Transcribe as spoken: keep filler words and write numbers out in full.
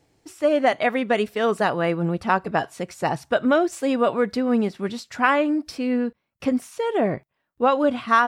say that everybody feels that way when we talk about success, but mostly what we're doing is we're just trying to consider what would happen